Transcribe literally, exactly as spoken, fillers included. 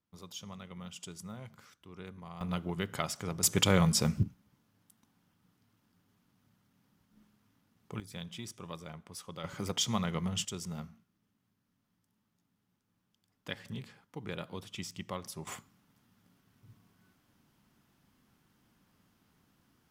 zatrzymanego mężczyznę, który ma na głowie kask zabezpieczający. Policjanci sprowadzają po schodach zatrzymanego mężczyznę. Technik pobiera odciski palców.